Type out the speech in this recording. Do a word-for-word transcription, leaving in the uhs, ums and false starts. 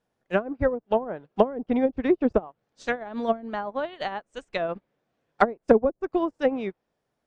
And I'm here with Lauren. Lauren, can you introduce yourself? Sure, I'm Lauren Malhoit at Cisco. All right, so what's the coolest thing you've